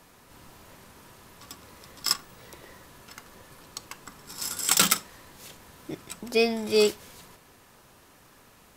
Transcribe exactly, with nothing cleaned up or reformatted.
全然